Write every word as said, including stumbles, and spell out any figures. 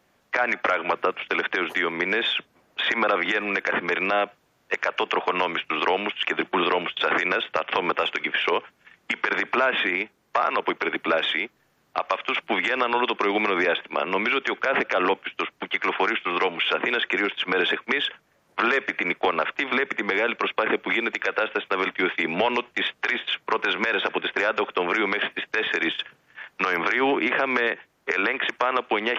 κάνει πράγματα τους τελευταίους δύο μήνες. Σήμερα βγαίνουν καθημερινά εκατό τροχονόμοι στους δρόμους, στους κεντρικούς δρόμους της Αθήνας. Θα έρθω μετά στον Κηφισό. Υπερδιπλάσιοι, πάνω από υπερδιπλάσιοι, από αυτούς που βγαίναν όλο το προηγούμενο διάστημα. Νομίζω ότι ο κάθε καλόπιστος που κυκλοφορεί στους δρόμους της Αθήνας, κυρίως τις μέρες αιχμής, βλέπει την εικόνα αυτή, βλέπει τη μεγάλη προσπάθεια που γίνεται η κατάσταση να βελτιωθεί. Μόνο τις τρεις πρώτες μέρες, από τις τριάντα Οκτωβρίου μέχρι τις τέσσερις Νοεμβρίου, είχαμε ελέγξει πάνω από εννιά